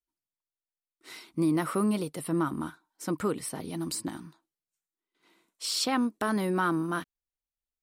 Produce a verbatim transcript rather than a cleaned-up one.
Nina sjunger lite för mamma som pulsar genom snön. Kämpa nu mamma,